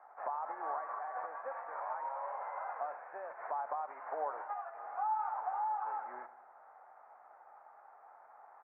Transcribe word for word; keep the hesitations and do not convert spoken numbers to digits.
Bobby right back to Zipser. Nice assist by Bobby Porter.